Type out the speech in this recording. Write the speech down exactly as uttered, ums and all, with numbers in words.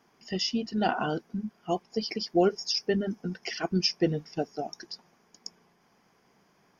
Verschiedene Arten, hauptsächlich Wolfsspinnen und Krabbenspinnen versorgt.